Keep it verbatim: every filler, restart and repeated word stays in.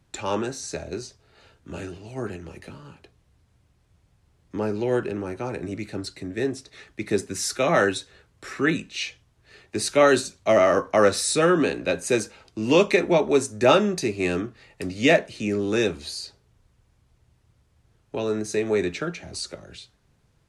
Thomas says, "My Lord and my God." My Lord and my God. And he becomes convinced because the scars preach. The scars are, are, are a sermon that says, look at what was done to him, and yet he lives. Well, in the same way, the church has scars.